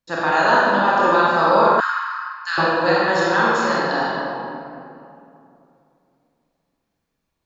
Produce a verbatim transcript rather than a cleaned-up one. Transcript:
Separada, no va trobar el favor del govern regional occidental.